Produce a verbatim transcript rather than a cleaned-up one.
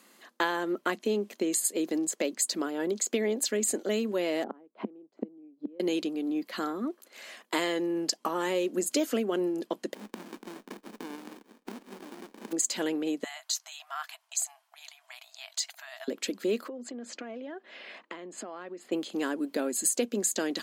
Um, I think this even speaks to my own experience recently, where I came into the new year needing a new car, and I was definitely one of the people telling me that the market isn't really ready yet for electric vehicles in Australia, and so I was thinking I would go as a stepping stone to